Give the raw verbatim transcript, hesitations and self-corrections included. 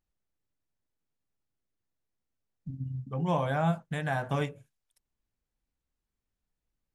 Đúng rồi á, nên là tôi